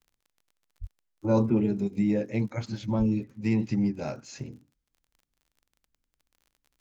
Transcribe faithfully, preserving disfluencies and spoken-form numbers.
Na altura do dia em que gostas mais de intimidade, sim.